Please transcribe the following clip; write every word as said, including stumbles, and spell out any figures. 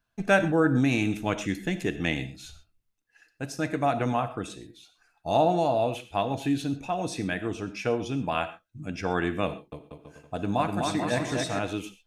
think that word means what you think it means. Let's think about democracies. All laws, policies, and policymakers are chosen by majority vote. A democracy exercises